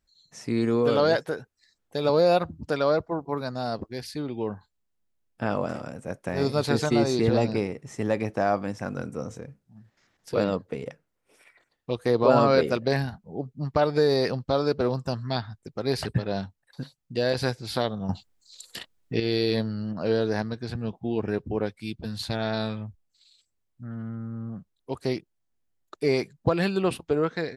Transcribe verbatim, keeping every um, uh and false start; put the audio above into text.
Civil Te la War. voy a, te, te la voy a dar, te la voy a dar por, por ganada, porque es Civil War. Ah, bueno, esa está Es bien. una Esa sí, escena de sí es la divisiones. que, sí es la que estaba pensando entonces. Sí. Bueno, pilla. Ok, vamos a Bueno, ver, tal pilla. vez un, un par de, un par de preguntas más, ¿te parece? Para ya desestresarnos. Em, a ver, déjame que se me ocurre por aquí pensar. Mm, ok, eh, ¿cuál es el de los superhéroes que,